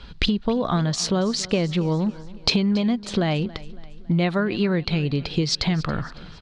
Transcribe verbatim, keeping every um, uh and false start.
People on a slow schedule, ten minutes late, never irritated his temper.